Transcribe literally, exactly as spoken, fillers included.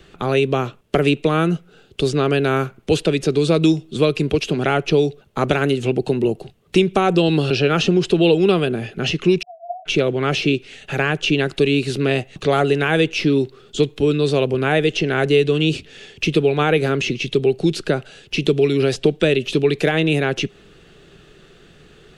ale iba prvý plán, to znamená postaviť sa dozadu s veľkým počtom hráčov a brániť v hlbokom bloku. Tým pádom, že naše mužstvo bolo unavené, naši kľúči alebo naši hráči, na ktorých sme kládli najväčšiu zodpovednosť alebo najväčšie nádeje do nich, či to bol Marek Hamšík, či to bol Kucka, či to boli už aj stoperi, či to boli krajní hráči.